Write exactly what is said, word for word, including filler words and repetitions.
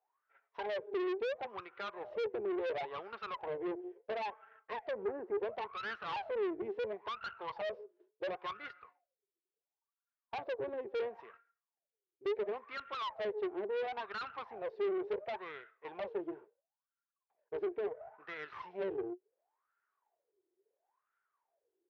Kalau tinggi comunicarlo siete mil horas y aún no se lo prohibí, pero estos mil cincuenta autores hacen y dicen tantas cosas de lo que han visto. Esto es la diferencia. De que de un tiempo a la fecha había una gran fascinación acerca de el más allá, acerca del cielo.